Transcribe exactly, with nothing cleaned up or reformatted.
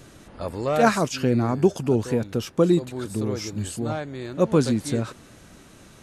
Тяхарчхена духдол хетташ политик дорожнисла. Оппозиция